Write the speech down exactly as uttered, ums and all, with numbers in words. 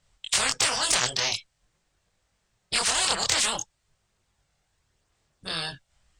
절대로 혼자 안 돼. 이거 부모도 못해줘. 응.